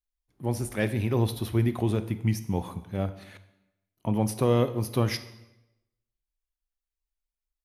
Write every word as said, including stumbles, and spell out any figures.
wenn du jetzt drei, vier Händel hast, was wollen die großartig Mist machen. Ja. Und wenn du da, wenn's da